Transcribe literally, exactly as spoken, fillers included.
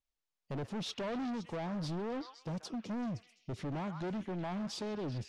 And if we're starting at ground zero, that's okay. If you're not good at your mindset, or you